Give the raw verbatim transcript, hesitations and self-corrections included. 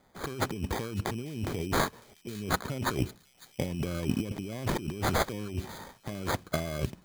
first impaired canoeing case in this country. And uh, yet the answer, there's a story, has uh,